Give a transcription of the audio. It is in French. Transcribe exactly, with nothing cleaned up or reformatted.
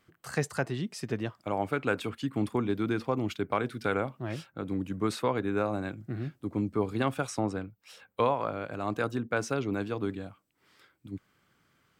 très stratégique, c'est-à-dire ? Alors en fait, la Turquie contrôle les deux détroits dont je t'ai parlé tout à l'heure, ouais. euh, donc du Bosphore et des Dardanelles. Mmh. Donc on ne peut rien faire sans elle. Or, euh, elle a interdit le passage aux navires de guerre. Donc